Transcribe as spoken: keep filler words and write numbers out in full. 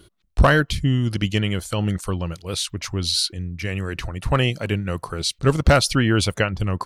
Prior to the beginning of filming for Limitless, which was in January twenty twenty, I didn't know Chris. But over the past three years, I've gotten to know